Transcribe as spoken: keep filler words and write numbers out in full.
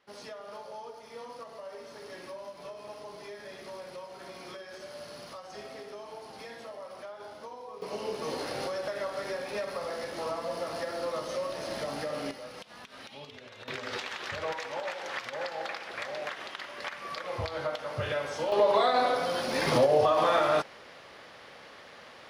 Y otros países que no, no, no conviene ir con el nombre en inglés, así que yo pienso abarcar todo el mundo con esta capellanía para que podamos cambiar corazones y cambiar vidas. Muy bien, muy bien. Pero no, no, no. Usted no puede dejar capellar solo, ¿verdad? No, jamás.